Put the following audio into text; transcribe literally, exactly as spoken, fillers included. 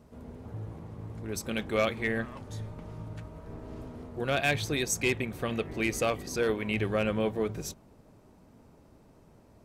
We're just gonna go out here. We're not actually escaping from the police officer. We need to run him over with this